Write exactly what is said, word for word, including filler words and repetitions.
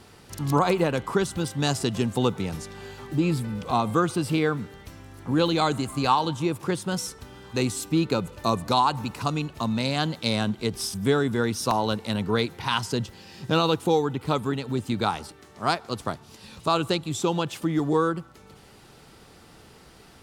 right at a Christmas message in Philippians. These uh, verses here really are the theology of Christmas. They speak of, of God becoming a man, and it's very, very solid and a great passage. And I look forward to covering it with you guys. All right, let's pray. Father, thank you so much for your word.